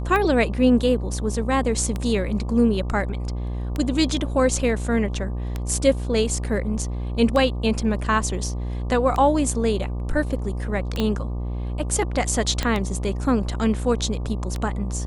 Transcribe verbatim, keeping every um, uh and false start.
parlor at Green Gables was a rather severe and gloomy apartment, with rigid horsehair furniture, stiff lace curtains, and white antimacassars that were always laid at perfectly correct angle, except at such times as they clung to unfortunate people's buttons.